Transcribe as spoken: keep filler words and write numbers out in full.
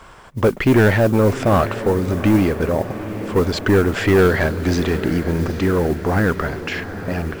But Peter had no thought for the beauty of it all, for the spirit of fear had visited even the dear old briar branch, and